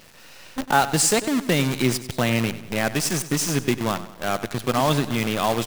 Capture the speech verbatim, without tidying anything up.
Uh, the second thing is planning. Now, this is this is a big one uh, because when I was at uni, I was